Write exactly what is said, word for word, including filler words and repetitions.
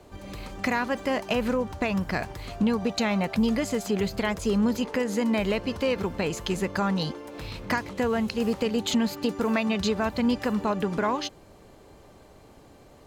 Кравата европенка – необичайна книга с илюстрация и музика за нелепите европейски закони. Как талантливите личности променят живота ни към по-добро.